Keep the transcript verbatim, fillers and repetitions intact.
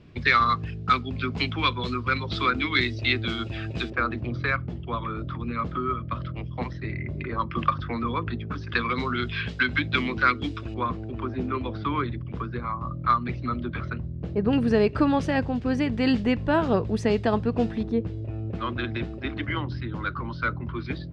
monter un, un groupe de compos, avoir nos vrais morceaux à nous et essayer de, de faire des concerts pour pouvoir euh, tourner un peu partout en France et, et un peu partout en Europe. Et du coup, c'était vraiment le, le but de monter un groupe pour pouvoir proposer nos morceaux et les proposer à, à un maximum de personnes. Et donc, vous avez commencé à composer dès le départ ou ça a été un peu compliqué ? Non, dès le, dès le début, on, on a commencé à composer.